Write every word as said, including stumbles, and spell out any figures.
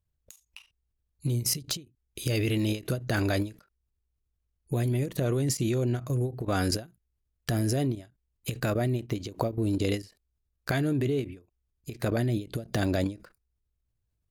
Ni nsi ki eyabaire neyetwa Tanganyika? Wanyuma y'orutaro rw'ensi yoona orw'okubanza, Tanzania ekaba netegyekwa Bungereza kandi omu biro ebyo ekaba neyetwa Tanganyika.